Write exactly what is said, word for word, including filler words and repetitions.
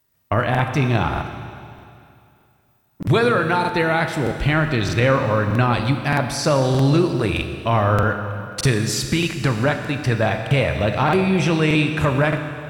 are acting up. Whether or not their actual parent is there or not, you absolutely are to speak directly to that kid. Like, I usually correct